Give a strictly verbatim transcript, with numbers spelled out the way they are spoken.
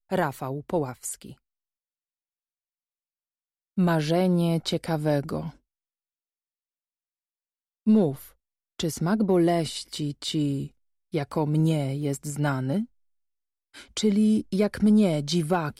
Rafał Poławski. Marzenie ciekawego. Mów, czy smak boleści ci, jako mnie, jest znany? Czyli jak mnie, dziwaki,